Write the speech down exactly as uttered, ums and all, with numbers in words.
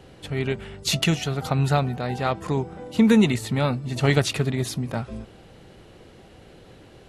저희를 지켜주셔서 감사합니다. 이제 앞으로 힘든 일 있으면 이제 저희가 지켜드리겠습니다.